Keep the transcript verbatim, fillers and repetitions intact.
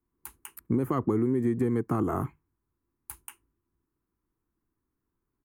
mẹ́fà pẹ̀lú méje jẹ́ mẹ́tàlá.